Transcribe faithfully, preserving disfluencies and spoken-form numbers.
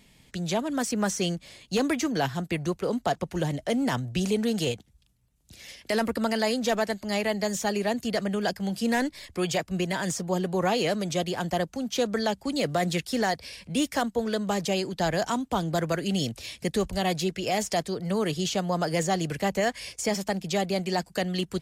pinjaman masing-masing yang berjumlah hampir dua puluh empat perpuluhan enam bilion ringgit. Dalam perkembangan lain, Jabatan Pengairan dan Saliran tidak menolak kemungkinan projek pembinaan sebuah lebuh raya menjadi antara punca berlakunya banjir kilat di Kampung Lembah Jaya Utara, Ampang baru-baru ini. Ketua Pengarah J P S, Datuk Nur Hisham Muhammad Ghazali berkata, siasatan kejadian dilakukan meliputi